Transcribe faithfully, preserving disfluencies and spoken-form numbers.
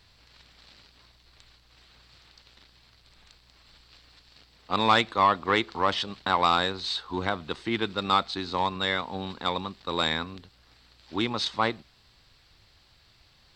Unlike our great Russian allies who have defeated the Nazis on their own element, the land, we must fight